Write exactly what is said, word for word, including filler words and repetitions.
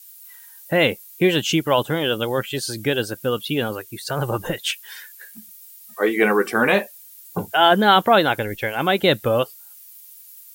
hey, here's a cheaper alternative that works just as good as a Philips Hue. And I was like, you son of a bitch. Are you going to return it? Uh, no, I'm probably not going to return it. I might get both.